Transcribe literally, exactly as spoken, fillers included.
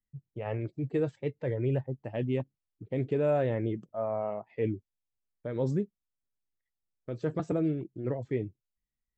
يعني نكون كده في حته جميله، حته هاديه، مكان كده يعني يبقى حلو. فاهم قصدي؟ فانت شايف مثلا نروح فين؟